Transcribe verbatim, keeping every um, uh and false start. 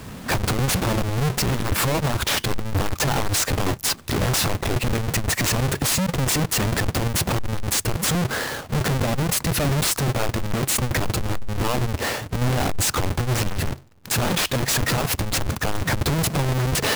Kantonsparlament ihre Vormachtstellung weiter ausgebaut. Die S V P gewinnt insgesamt sieben Sitze im Kantonsparlament dazu und kann damit die Verluste bei den letzten kantonalen Wahlen mehr als kompensieren. Zweitstärkste Kraft im Sankt Gallen Kantonsparlament